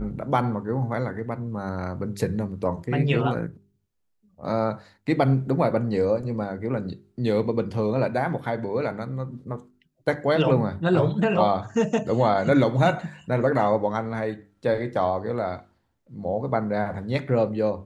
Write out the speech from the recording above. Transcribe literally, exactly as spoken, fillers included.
đã banh mà kiểu không phải là cái banh mà banh xịn đâu, mà toàn Banh cái kiểu nhựa. là ờ, cái banh, đúng rồi, banh nhựa, nhưng mà kiểu là nhựa nhựa mà bình thường á là đá một hai bữa là nó nó nó tét quét luôn Lủng, rồi. nó lủng, nó lủng. Ờ, đúng rồi, nó lụng hết. Nên là bắt đầu bọn anh hay chơi cái trò kiểu là mổ cái banh ra thành nhát rơm vô,